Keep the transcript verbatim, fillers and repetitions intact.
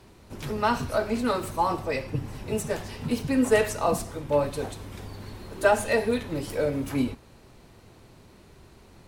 gemacht, nicht nur in Frauenprojekten. Insgesamt. Ich bin selbst ausgebeutet. Das erhöht mich irgendwie.